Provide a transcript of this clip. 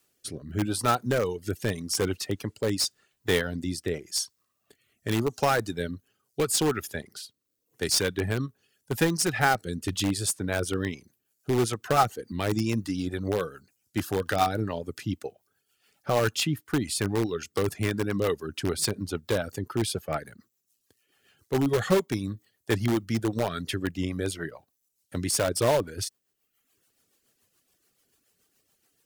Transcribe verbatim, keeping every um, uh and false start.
who does not know of the things that have taken place there in these days? And he replied to them, What sort of things? They said to him, The things that happened to Jesus the Nazarene, who was a prophet, mighty in deed and word, before God and all the people. How our chief priests and rulers both handed him over to a sentence of death and crucified him. But we were hoping that he would be the one to redeem Israel. And besides all this,